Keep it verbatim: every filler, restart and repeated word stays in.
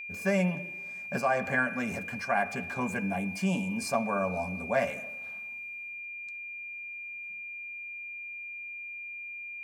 thing, as I apparently had contracted COVID nineteen somewhere along the way.